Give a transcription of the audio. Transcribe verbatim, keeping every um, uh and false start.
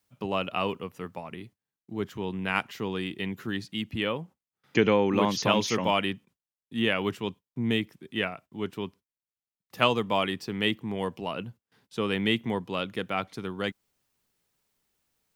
blood out of their body, which will naturally increase E P O. Good old Lance which tells Armstrong. Their body, yeah, which will make, yeah, which will tell their body to make more blood. So they make more blood, get back to the regular.